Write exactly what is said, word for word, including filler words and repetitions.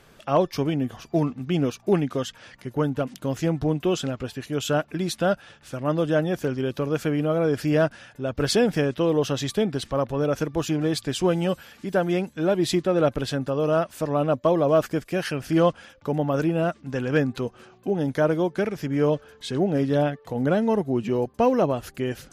a ocho vinos, un, vinos únicos que cuentan con cien puntos en la prestigiosa lista. Fernando Yáñez, el director de Fevino, agradecía la presencia de todos los asistentes para poder hacer posible este sueño y también la visita de la presentadora ferrolana Paula Vázquez, que ejerció como madrina del evento, un encargo que recibió, según ella, con gran orgullo. Paula Vázquez.